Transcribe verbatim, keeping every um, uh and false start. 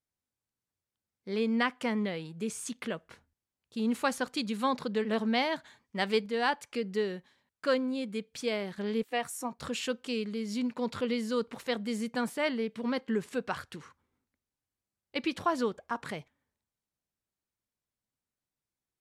Les naquins-œil des cyclopes, qui, une fois sortis du ventre de leur mère, n'avaient de hâte que de cogner des pierres, les faire s'entrechoquer les unes contre les autres pour faire des étincelles et pour mettre le feu partout. Et puis trois autres, après.